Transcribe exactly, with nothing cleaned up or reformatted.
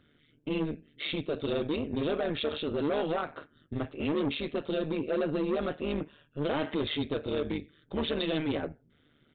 עם שיטת רבי. נראה בהמשך שזה לא רק מתאים עם שיטת רבי, אלא זה יהיה מתאים רק לשיטת רבי, כמו שנראה מיד.